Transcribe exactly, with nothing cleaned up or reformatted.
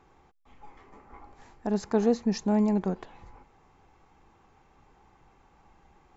расскажи смешной анекдот